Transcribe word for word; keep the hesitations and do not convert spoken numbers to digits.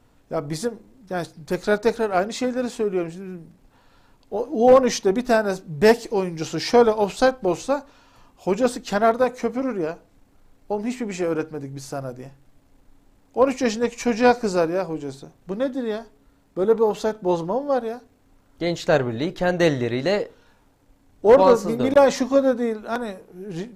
Ya bizim yani tekrar tekrar aynı şeyleri söylüyorum. Şimdi U on üçte bir tane bek oyuncusu şöyle offside bozsa hocası kenarda köpürür ya. Oğlum hiçbir bir şey öğretmedik biz sana diye. on üç yaşındaki çocuğa kızar ya hocası. Bu nedir ya? Böyle bir offside bozma mı var ya? Gençler Birliği kendi elleriyle orada Milan Şuko da değil. Hani